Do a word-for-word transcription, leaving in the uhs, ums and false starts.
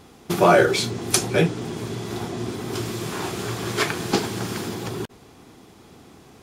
Fires. Okay.